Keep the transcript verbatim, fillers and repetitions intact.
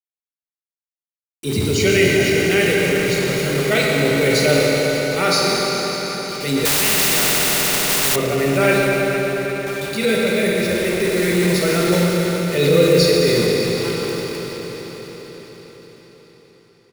Instituciones nacionales de participación local, como puede ser A S E, la Intendencia Gubernamental. Quiero destacar especialmente que hoy venimos hablando del rol de C T O.